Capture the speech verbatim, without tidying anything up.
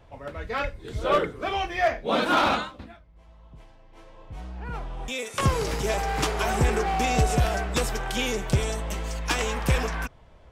All right, everybody got it? Yes, sir. Live on the air. One time. Yeah, yeah, I handle biz. Let's begin. I ain't came with